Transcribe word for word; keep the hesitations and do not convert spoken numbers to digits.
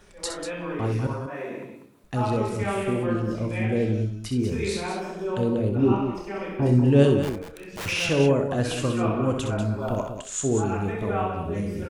I heard as if a feeling of many tears, and I look and lo, a shower as from a watering pot falling upon the lake.